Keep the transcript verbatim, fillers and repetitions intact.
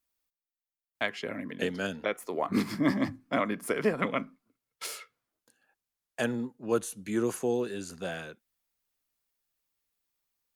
Actually, I don't even need Amen. To. That's the one. I don't need to say the other one. And what's beautiful is that